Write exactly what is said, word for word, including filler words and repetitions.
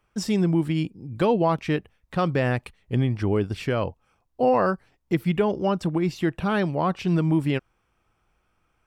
seen the movie, go watch it, come back, and enjoy the show. Or if you don't want to waste your time watching the movie